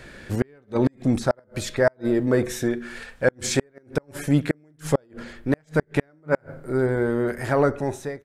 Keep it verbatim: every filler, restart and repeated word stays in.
verde ali começar a piscar e meio que se a mexer, então fica muito feio. Nesta câmara ela consegue